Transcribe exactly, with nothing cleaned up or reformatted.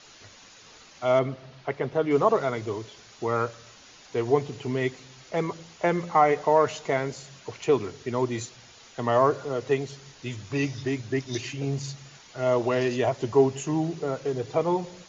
Um, I can tell you another anecdote where they wanted to make M I R scans of children. You know, these M I R uh, things, these big, big, big machines uh, where you have to go through uh, in a tunnel